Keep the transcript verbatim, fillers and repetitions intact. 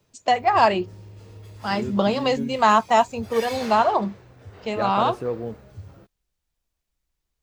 se pegarem. Mas Meu banho Deus. mesmo de mar até a cintura não dá, não. Porque Já lá... Apareceu algum...